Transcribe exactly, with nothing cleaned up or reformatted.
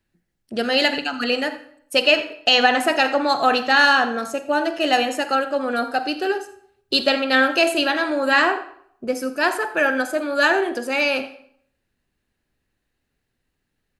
Yo me vi la película muy linda. Sé que eh, van a sacar como ahorita, no sé cuándo es que la habían sacado como nuevos capítulos y terminaron que se iban a mudar de su casa, pero no se mudaron, entonces